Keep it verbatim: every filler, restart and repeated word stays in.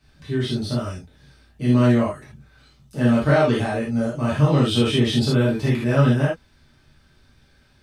Pearson sign in my yard. And I proudly had it, and uh, my homeowners association said I had to take it down, and that